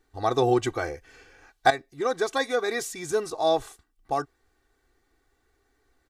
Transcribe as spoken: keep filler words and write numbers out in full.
हमारा तो हो चुका है. And you know, just like you have various seasons of pod